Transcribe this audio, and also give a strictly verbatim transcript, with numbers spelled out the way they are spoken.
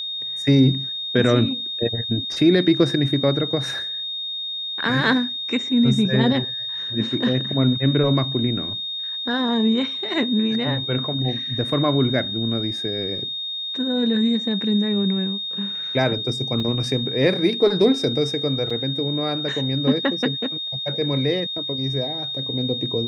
Sí, pero en, Sí. en Chile pico significa otra cosa. Ah, ¿qué Entonces, significará? signifi- es como el miembro masculino. Ah, bien, Es mira, como, pero es como de forma vulgar. Uno dice, todos los días se aprende algo nuevo. claro, entonces cuando uno siempre, es rico el dulce, entonces cuando de repente uno anda comiendo esto, siempre uno acá te molesta porque dice, ah, está comiendo pico